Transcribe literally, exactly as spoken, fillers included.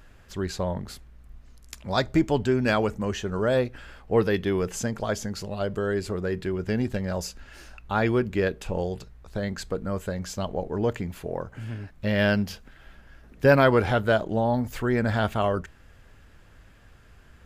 three songs. Like people do now with Motion Array, or they do with sync licensing libraries, or they do with anything else, I would get told, thanks, but no thanks, not what we're looking for. Mm-hmm. And then I would have that long three and a half hour